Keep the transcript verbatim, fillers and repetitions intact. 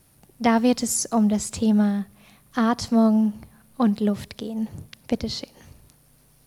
Da wird es um das Thema Atmung und Luft gehen. Bitte schön.